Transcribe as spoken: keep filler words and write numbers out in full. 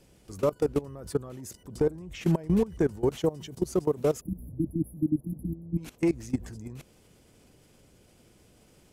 dată de un naționalism puternic și mai multe voci au început să vorbească de posibilitatea unui exit din